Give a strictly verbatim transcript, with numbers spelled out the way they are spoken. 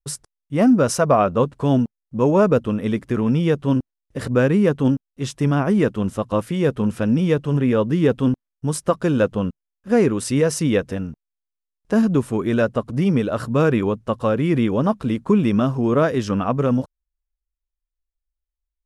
ينبا سبعة دوت كوم بوابة إلكترونية إخبارية اجتماعية ثقافية فنية رياضية مستقلة غير سياسية تهدف إلى تقديم الأخبار والتقارير ونقل كل ما هو رائج عبر مخ